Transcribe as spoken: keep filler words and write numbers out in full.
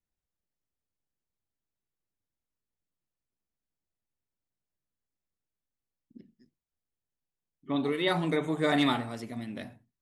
Construirías un refugio de animales, básicamente.